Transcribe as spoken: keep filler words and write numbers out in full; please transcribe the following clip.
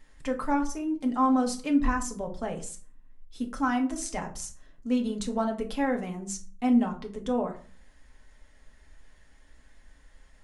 After crossing an almost impassable place, he climbed the steps leading to one of the caravans and knocked at the door.